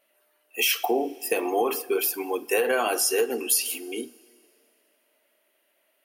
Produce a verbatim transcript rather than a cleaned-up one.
acku tamurt ur tmudd ara azal n usegmi